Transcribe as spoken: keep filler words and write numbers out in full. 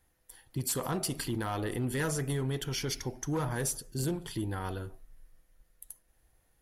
Die zur Antiklinale inverse geometrische Struktur heißt Synklinale.